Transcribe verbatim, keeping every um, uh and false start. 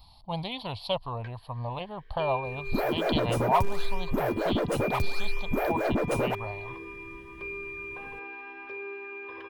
When these are separated from the later parallels, they give a marvelously complete and consistent portrait of Abraham.